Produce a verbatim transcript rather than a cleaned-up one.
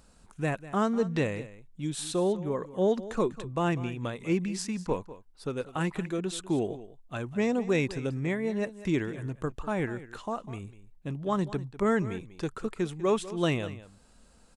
that on the day you sold your old coat to buy me my A B C book so that I could go to school, I ran away to the Marionette Theater and the proprietor caught me and wanted to burn me to cook his roast lamb.